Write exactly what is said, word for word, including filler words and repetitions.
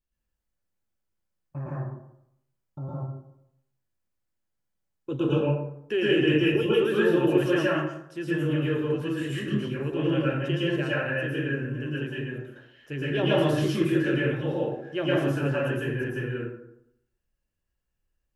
嗯嗯嗯，不不不，对对对对，所以所以说我说像，其实你就说这些许可的活动呢，能坚持下来的这个人的这个这个，要么是兴趣特别浓厚，要么是他的这个这个